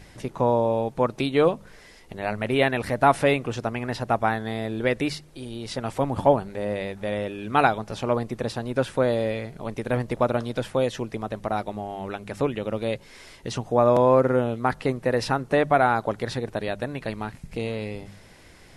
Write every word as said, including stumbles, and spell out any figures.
Francisco Portillo, en el Almería, en el Getafe, incluso también en esa etapa en el Betis, y se nos fue muy joven de, del Málaga, con tan solo veintitrés añitos fue, o veintitrés, veinticuatro añitos fue su última temporada como blanquiazul. Yo creo que es un jugador más que interesante para cualquier secretaría técnica y más que